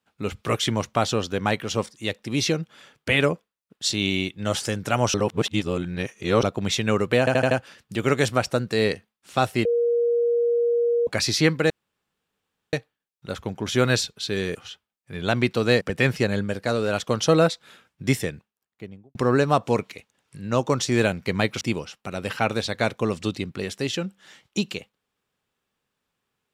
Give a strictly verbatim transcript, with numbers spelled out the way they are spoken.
los próximos pasos de Microsoft y Activision, pero si nos centramos en la Comisión Europea, yo creo que es bastante fácil. Casi siempre las conclusiones se, en el ámbito de competencia en el mercado de las consolas dicen que ningún problema porque no consideran que Microsoft para dejar de sacar Call of Duty en PlayStation y que